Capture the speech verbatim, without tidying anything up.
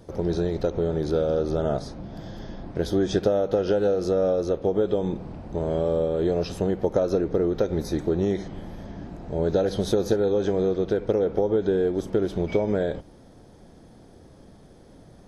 Kako mi za njih, tako i oni za, za nas. Presudit će ta, ta želja za, za pobjedom uh, i ono što smo mi pokazali u prvoj utakmici kod njih. Uh, dali smo sve od sebe da dođemo do, do te prve pobjede, uspjeli smo u tome.